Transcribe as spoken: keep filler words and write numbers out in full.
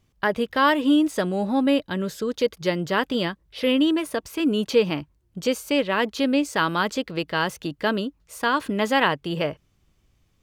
अधिकारहीन समूहों में अनुसूचित जनजातियाँ श्रेणी में सबसे नीचे हैं, जिससे राज्य में सामाजिक विकास की कमी साफ नज़र आती है।